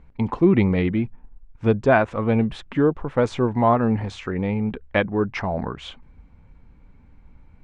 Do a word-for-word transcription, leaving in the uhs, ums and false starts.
including, maybe, the death of an obscure professor of modern history named Edward Chalmers.